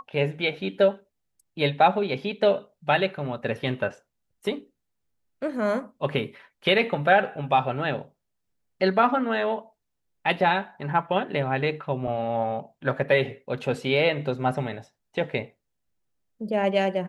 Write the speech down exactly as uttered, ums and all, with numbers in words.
que es viejito, y el pavo viejito vale como trescientos, ¿sí? Ajá. Ok, quiere comprar un bajo nuevo. El bajo nuevo allá en Japón le vale como lo que te dije, ochocientos más o menos, ¿sí o qué? Ya, ya, ya.